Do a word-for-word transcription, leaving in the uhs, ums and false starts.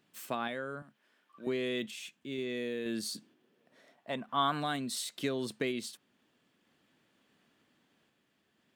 Fire, which is an online skills-based